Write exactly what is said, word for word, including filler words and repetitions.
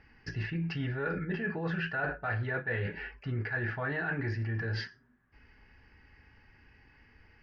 Die fiktive, mittelgroße Stadt Bahia Bay, die in Kalifornien angesiedelt ist.